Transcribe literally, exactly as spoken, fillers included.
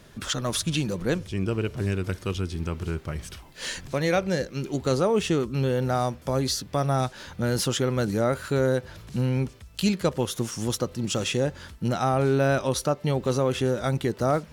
Chrzanowski, dzień dobry. Dzień dobry panie redaktorze, dzień dobry państwu. Panie radny, ukazało się na pana social mediach kilka postów w ostatnim czasie, ale ostatnio ukazała się ankieta,